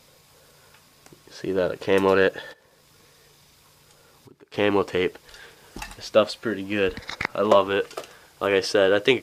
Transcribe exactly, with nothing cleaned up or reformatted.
See that I camoed it with the camo tape. The stuff's pretty good. I love it. Like I said, I think